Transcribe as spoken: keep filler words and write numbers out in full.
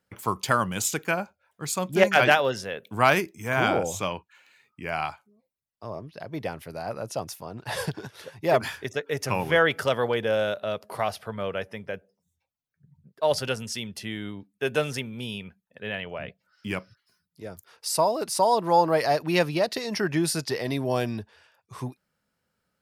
for Terra Mystica or something. Yeah, I, that was it. Right? Yeah. Cool. So, yeah. Oh, I'm, I'd be down for that. That sounds fun. Yeah, it's a, it's totally. a very clever way to uh, cross promote. I think that also doesn't seem too. It doesn't seem mean in any way. Yep. Yeah. Solid, solid rolling right. I, we have yet to introduce it to anyone who